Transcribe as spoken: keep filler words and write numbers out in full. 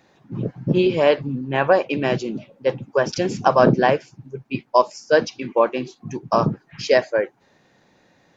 He had never imagined that questions about life would be of such importance to a shepherd.